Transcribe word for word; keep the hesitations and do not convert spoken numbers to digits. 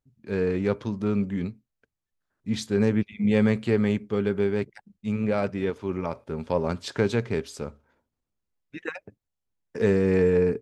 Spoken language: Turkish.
e, yapıldığın gün. İşte ne bileyim yemek yemeyip böyle bebek inga diye fırlattığın falan çıkacak hepsi. Bir de